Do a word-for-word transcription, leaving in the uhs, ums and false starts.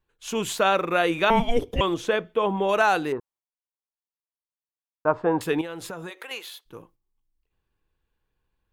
sus arraigados conceptos morales, las enseñanzas de Cristo.